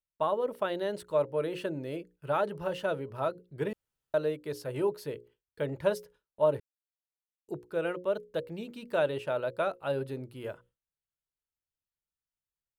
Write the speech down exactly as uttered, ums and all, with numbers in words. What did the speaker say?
Power finance corporation ने राजभाषा विभाग, गृह मंत्रालय के सहयोग से कंठस्थ और उपकरण पर तकनीकी कार्यशाला का आयोजन किया।